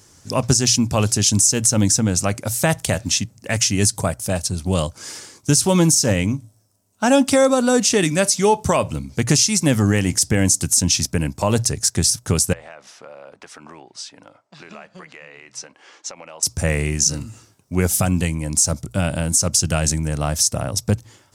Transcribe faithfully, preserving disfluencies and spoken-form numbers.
opposition politician said something similar. It's like a fat cat, and she actually is quite fat as well. This woman's saying, I don't care about load shedding. That's your problem, because she's never really experienced it since she's been in politics, because, of course, they have uh, different rules, you know, blue light brigades and someone else pays and we're funding and, sub, uh, and subsidizing their lifestyles. But